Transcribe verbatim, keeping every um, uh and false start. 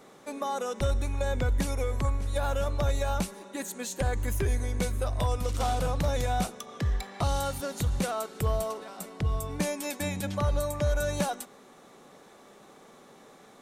Arada dinlemek yüreğim yaramaya, geçmişteki sevgimizi ol karamaya. Azıcık yatlav, beni benim balonlara yat.